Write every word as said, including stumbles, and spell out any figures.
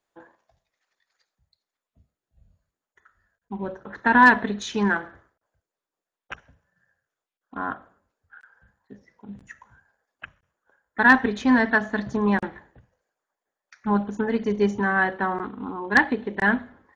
Вот. Вторая причина. А, секундочку. Вторая причина – это ассортимент. Вот, посмотрите здесь на этом графике, да,